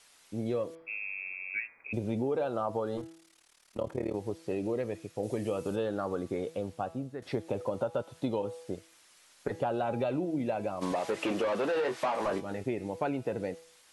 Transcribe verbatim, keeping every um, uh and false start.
Io il rigore al Napoli non credevo fosse rigore perché comunque il giocatore del Napoli che enfatizza e cerca il contatto a tutti i costi, perché allarga lui la gamba, perché il giocatore del Parma rimane fermo, fa l'intervento,